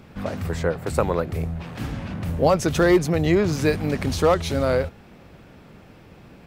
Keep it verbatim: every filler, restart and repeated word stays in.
Like for sure, for someone like me. Once a tradesman uses it in the construction, I,